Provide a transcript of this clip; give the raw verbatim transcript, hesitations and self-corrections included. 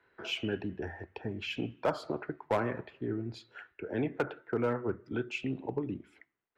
Meditation does not require adherence to any particular religion or belief.